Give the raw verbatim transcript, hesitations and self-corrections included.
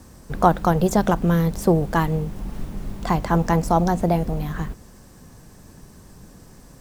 ก่อนก่อนที่จะกลับมาสู่การถ่ายทำการซ้อมการแสดงตรงนี้ค่ะ